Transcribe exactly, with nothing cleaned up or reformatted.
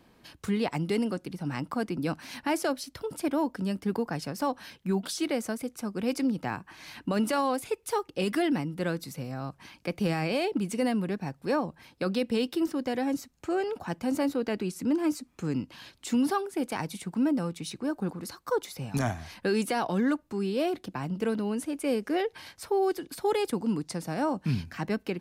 분리 안 되는 것들이 더 많거든요. 할 수 없이 통째로 그냥 들고 가셔서 욕실에서 세척을 해줍니다. 먼저 세척액을 만들어주세요. 그러니까 대야에 미지근한 물을 붓고요. 여기에 베이킹소다를 한 스푼, 과탄산소다도 있으면 한 스푼, 중성세제 아주 조금만 넣어주시고요. 골고루 섞어주세요. 네. 의자 얼룩 부위에 이렇게 만들어 놓은 세제액을 소, 솔에 조금 묻혀서요. 음. 가볍게 이렇게